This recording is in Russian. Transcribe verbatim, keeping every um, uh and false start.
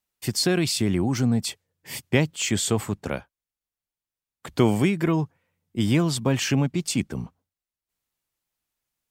Офицеры сели ужинать в пять часов утра. Кто выиграл, ел с большим аппетитом.